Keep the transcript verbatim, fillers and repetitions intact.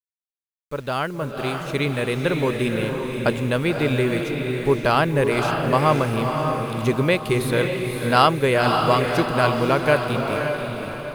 ਪ੍ਰਧਾਨ ਮੰਤਰੀ ਸ਼੍ਰੀ ਨਰਿੰਦਰ ਮੋਦੀ ਨੇ ਅੱਜ ਨਵੀਂ ਦਿੱਲੀ ਵਿੱਚ ਭੂਟਾਨ ਨਰੇਸ਼ ਮਹਾਮਹਿਮ ਜਿਗਮੇ ਖੇਸਰ ਨਾਮਗਯਾਲ ਵਾਂਗਚੁਕ ਨਾਲ ਮੁਲਾਕਾਤ ਕੀਤੀ।